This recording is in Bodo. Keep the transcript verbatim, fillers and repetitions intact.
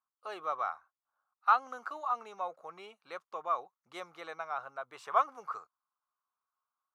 ओइ बाबा, आं नोंखौ आंनि मावख'नि लेपटपआव गेम गेलेनाङा होनना बेसेबां बुंखो?